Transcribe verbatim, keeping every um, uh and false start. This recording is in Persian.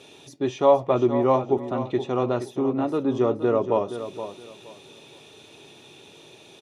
به شاه بد و بیراه گفتند که چرا دستور نداده جاده را باز.